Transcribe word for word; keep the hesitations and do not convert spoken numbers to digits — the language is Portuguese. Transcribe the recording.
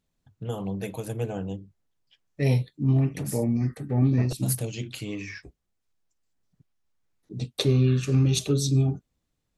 Não, não tem coisa melhor, né? É, muito bom, Nossa, muito bom mesmo. pastel de queijo. De queijo, um mistozinho.